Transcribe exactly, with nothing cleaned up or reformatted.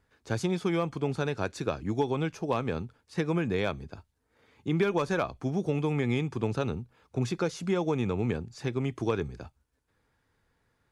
자신이 소유한 부동산의 가치가 육억 원을 초과하면 세금을 내야 합니다. 인별과세라 부부 공동명의인 부동산은 공시가 십이억 원이 넘으면 세금이 부과됩니다.